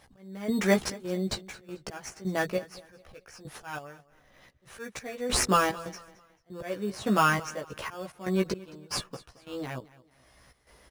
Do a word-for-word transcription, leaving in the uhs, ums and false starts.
When men drifted in to trade dust and nuggets for picks and flour, the fur traders smiled and rightly surmised that the California diggings were playing out.